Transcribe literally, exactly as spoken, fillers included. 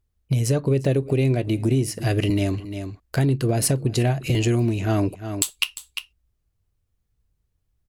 neeza kuba etarikurenga degrees abiri n'emwe kandi nitubaasa kugira enjura omu ihangwe.